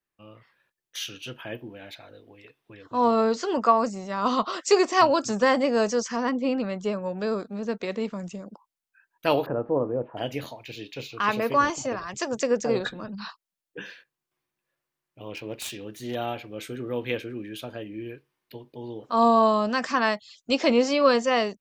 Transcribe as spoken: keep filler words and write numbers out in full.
呃豉汁排骨呀啥的，我也我也会弄。哦，这么高级呀！这个菜我只在那个就茶餐厅里面见过，没有没有在别的地方见过。但我可能做的没有茶餐厅好，这是这是这啊，没是非常关系啦，这个这个这个有什么呢？然后什么豉油鸡啊，什么水煮肉片、水煮鱼、酸菜鱼都都做。哦，那看来你肯定是因为在